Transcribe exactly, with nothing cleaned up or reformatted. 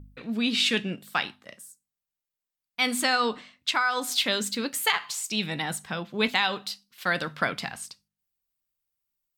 we shouldn't fight this. And so Charles chose to accept Stephen as Pope without further protest.